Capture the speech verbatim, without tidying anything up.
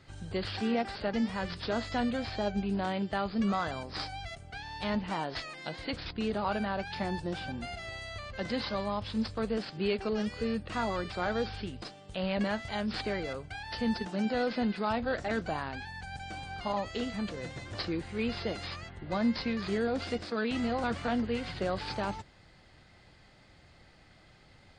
This C X seven has just under seventy-nine thousand miles and has a six-speed automatic transmission. Additional options for this vehicle include power driver's seat, A M F M stereo, tinted windows and driver airbag. Call eight hundred, two three six, one two zero six or email our friendly sales staff.